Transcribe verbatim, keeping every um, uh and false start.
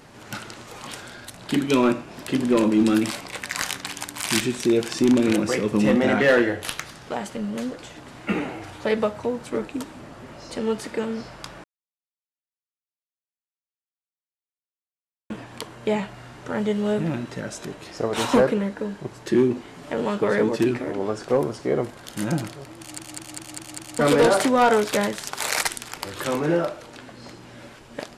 Keep it going. Keep it going, B Money. You should see if C Money wants to open one. ten minute barrier. Last in language. Played by Colts rookie. Ten months ago. Yeah, Brandon Webb. Fantastic. So what they said? It's two. And Longoria rookie card. Well, let's go. Let's get them. Yeah. Look at those two autos, guys. They're coming up.